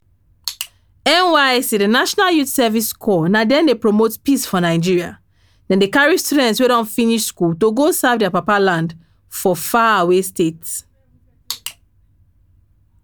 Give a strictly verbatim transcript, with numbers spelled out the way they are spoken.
N Y S C, the National Youth Service Corps, na dem dey promote peace for Nigeria. Dem dey carry students wey don finish school to go serve their papa land for far away states.